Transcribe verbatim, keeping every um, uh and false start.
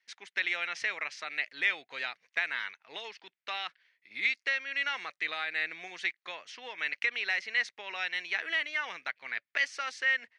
Keskustelijoina seurassanne leukoja tänään louskuttaa J T-myynnin ammattilainen, muusikko, Suomen kemiläisin espoolainen ja yleinen jauhantakone Pessasen